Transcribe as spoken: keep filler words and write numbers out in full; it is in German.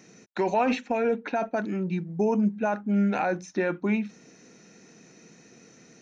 Geräuschvoll klapperten die Bodenplatten, als der Brief